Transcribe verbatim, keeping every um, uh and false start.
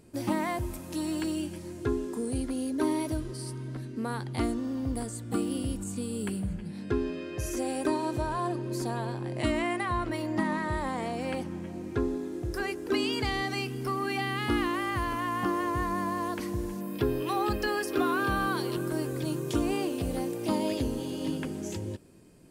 hetki, kui pimedust ma endas peitsin, seda valusa enam ei näe. Kõik minevikku jääb, muutus maailm, kõik nii kiirelt käis.